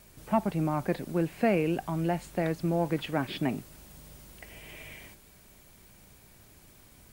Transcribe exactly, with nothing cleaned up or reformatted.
property market will fail unless there's mortgage rationing.